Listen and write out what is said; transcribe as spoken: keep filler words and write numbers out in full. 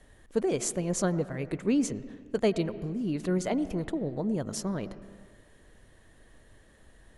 For this, they assign the very good reason that they do not believe there is anything at all on the other side.